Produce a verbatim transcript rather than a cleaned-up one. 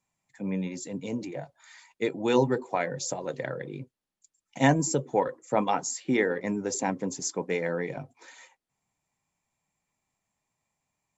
communities in India. It will require solidarity and support from us here in the San Francisco Bay Area.